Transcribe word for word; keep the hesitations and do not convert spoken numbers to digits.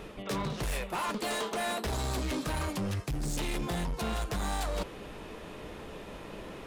Entonces, ¿pa' qué preguntan si me